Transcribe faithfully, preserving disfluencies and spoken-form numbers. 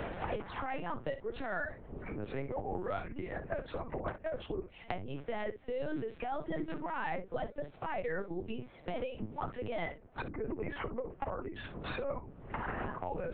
a triumphant return from the single will run again at some point, absolutely. And he said soon the skeletons arrive, like the spider will be spinning once again. It's a good release for both parties. So, all this